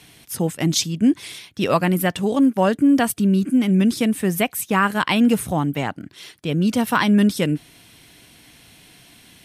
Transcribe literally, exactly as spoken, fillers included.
Hof entschieden. Die Organisatoren wollten, dass die Mieten in München für sechs Jahre eingefroren werden. Der Mieterverein München